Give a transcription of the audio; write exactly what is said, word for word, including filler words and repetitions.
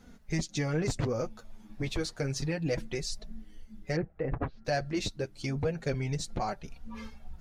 His journalist work, which was considered leftist, helped establish the Cuban Communist Party.